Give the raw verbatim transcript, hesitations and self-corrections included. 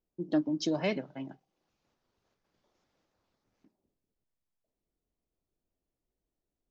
Nó cũng chưa hết được anh ạ.